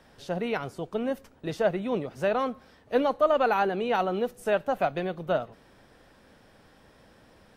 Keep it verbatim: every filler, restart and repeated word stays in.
شهرية عن سوق النفط لشهر يونيو حزيران إن الطلب العالمي على النفط سيرتفع بمقدار